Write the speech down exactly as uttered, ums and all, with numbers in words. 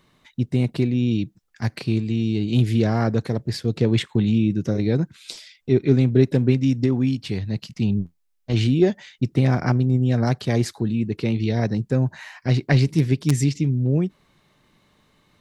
e tem aquele aquele enviado, aquela pessoa que é o escolhido, tá ligado? Eu, eu lembrei também de The Witcher, né? Que tem magia e tem a, a menininha lá que é a escolhida, que é a enviada. Então, a, a gente vê que existe muito